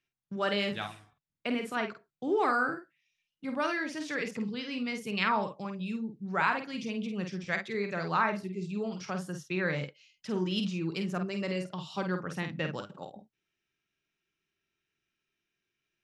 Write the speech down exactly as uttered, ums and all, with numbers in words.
What if, yeah. and it's like, or your brother or sister is completely missing out on you radically changing the trajectory of their lives because you won't trust the Spirit to lead you in something that is one hundred percent biblical.